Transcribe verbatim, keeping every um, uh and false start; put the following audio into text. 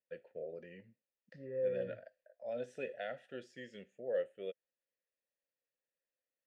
like quality. Yeah. And then honestly, after season four, I feel like